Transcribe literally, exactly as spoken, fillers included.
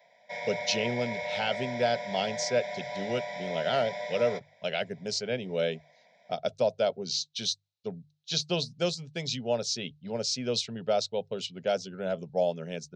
But Jalen having that mindset to do it, being like, all right, whatever, like I could miss it anyway. Uh, I thought that was just the just those those are the things you want to see. You want to see those from your basketball players, from the guys that are going to have the ball in their hands.